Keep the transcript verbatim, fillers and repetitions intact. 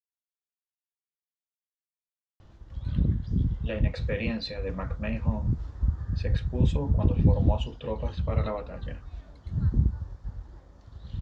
La inexperiencia de MacMahon se expuso cuando formó a sus tropas para la batalla.